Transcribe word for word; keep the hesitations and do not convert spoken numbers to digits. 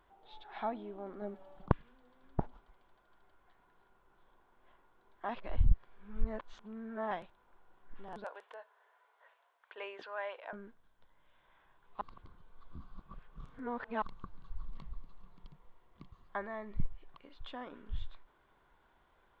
Just how you want them. Okay, it's May. Now that with the please wait, um looking up, and then it's changed.